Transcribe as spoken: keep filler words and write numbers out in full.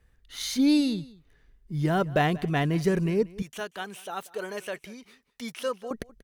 शी! या बँक मॅनेजरने तिचा कान साफ करण्यासाठी तिचं बोट